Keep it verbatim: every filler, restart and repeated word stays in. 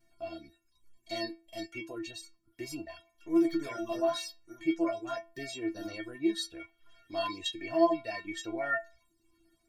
Um, and and people are just busy now. Or they could be a lot. Yeah. People are a lot busier than yeah. they ever used to. Mom used to be home. Dad used to work.